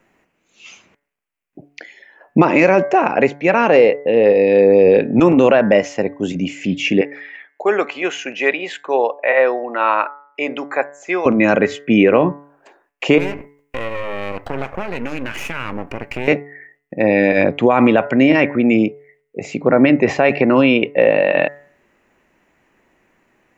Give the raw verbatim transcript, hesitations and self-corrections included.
Ma in realtà respirare, ehm, non dovrebbe essere così difficile. Quello che io suggerisco è una educazione al respiro che ehm, con la quale noi nasciamo, perché ehm, tu ami l'apnea e quindi eh, sicuramente sai che noi ehm